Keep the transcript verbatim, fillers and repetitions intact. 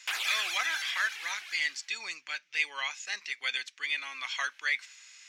Oh, what are hard rock bands doing, but they were authentic, whether it's bringing on the heartbreak,